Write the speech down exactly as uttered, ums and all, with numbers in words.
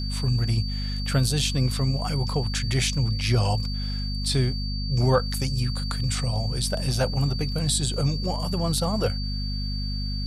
from really transitioning from what I would call traditional job to work that you could control? Is that is that one of the big bonuses? And what other ones are there?